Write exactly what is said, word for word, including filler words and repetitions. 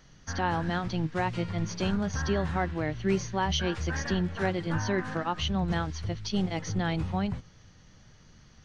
style mounting bracket and stainless steel hardware three slash eight sixteen threaded insert for optional mounts fifteen by nine point